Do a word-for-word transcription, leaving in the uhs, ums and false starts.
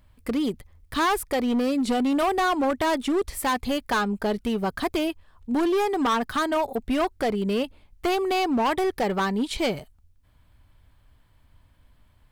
ક્રીત ખાસ કરીને જનીનોના મોટા જૂથ સાથે કામ કરતી વખતે બુલિયન માળખાનો ઉપયોગ કરીને તેમને મૉડલ કરવાની છે.